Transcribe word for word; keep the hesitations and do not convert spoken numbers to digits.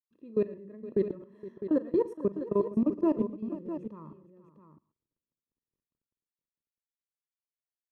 Figurati, tranquillo. Allora, io ascolto molto R and B in realtà.